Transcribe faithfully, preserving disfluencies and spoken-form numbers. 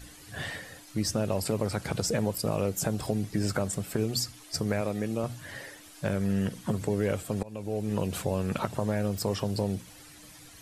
wie Snyder auch selber gesagt hat, das emotionale Zentrum dieses ganzen Films, so mehr oder minder. Ähm, und wo wir von Wonder Woman und von Aquaman und so schon so ein